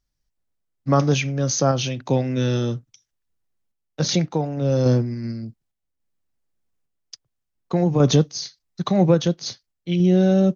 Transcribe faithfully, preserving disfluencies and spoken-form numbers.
mandas-me mensagem com, eh, assim com, eh, com o budget, com o budget e, eh,